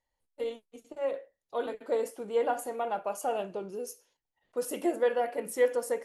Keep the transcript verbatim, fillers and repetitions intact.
que hice o la que estudié la semana pasada. Entonces, pues sí que es verdad que en ciertos